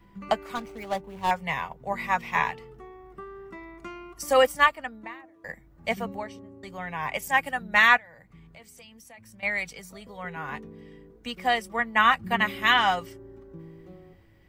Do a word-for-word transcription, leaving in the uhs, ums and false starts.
a country like we have now or have had. So it's not going to matter if abortion is legal or not. It's not going to matter if same-sex marriage is legal or not, because we're not going to have